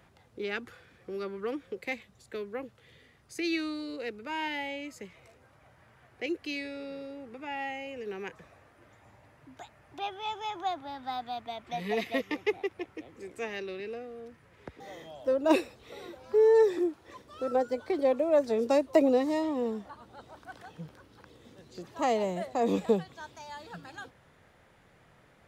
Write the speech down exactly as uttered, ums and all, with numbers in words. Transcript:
Yep, I'm gonna go wrong. Okay, let's go wrong. See you. Hey, bye bye. Say, thank you. Bye bye. Lên nào mà. Say hello đi lo. Tụi nó, tụi nó chỉ cái giờ đúng là chúng tôi tình nữa ha. Chỉ thay này, thay.